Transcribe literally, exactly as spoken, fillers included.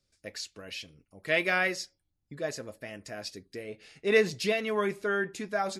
expression. Okay, guys? You guys have a fantastic day. It is January third, two thousand